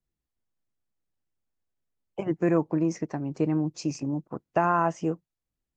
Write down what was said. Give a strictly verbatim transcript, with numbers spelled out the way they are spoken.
El brócolis, que también tiene muchísimo potasio.